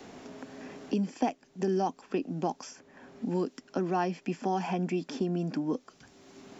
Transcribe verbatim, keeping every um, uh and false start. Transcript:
In fact, the locked red box would arrive before Henry came in to work.